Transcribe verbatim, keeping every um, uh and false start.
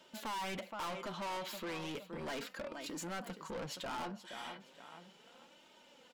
certified alcohol-free life coach. Isn't that the coolest job?